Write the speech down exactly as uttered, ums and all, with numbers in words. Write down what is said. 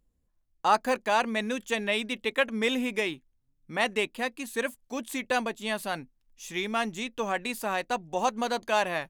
ਆਖ਼ਰਕਾਰ ਮੈਨੂੰ ਚੇਨਈ ਦੀ ਟਿਕਟ ਮਿਲ ਹੀ ਗਈ। ਮੈਂ ਦੇਖਿਆ ਕਿ ਸਿਰਫ਼ ਕੁੱਝ ਸੀਟਾਂ ਬਚੀਆਂ ਸਨ। ਸ੍ਰੀਮਾਨ ਜੀ, ਤੁਹਾਡੀ ਸਹਾਇਤਾ ਬਹੁਤ ਮਦਦਗਾਰ ਹੈ।